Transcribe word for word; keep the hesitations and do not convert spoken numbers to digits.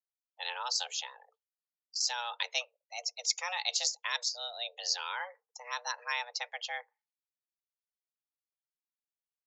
and it also shattered. So I think it's it's kind of, it's just absolutely bizarre to have that high of a temperature.